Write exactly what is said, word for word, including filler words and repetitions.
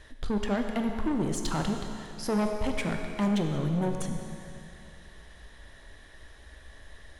Plutarch and Apuleius taught it, so of Petrarch, Angelo, and Milton.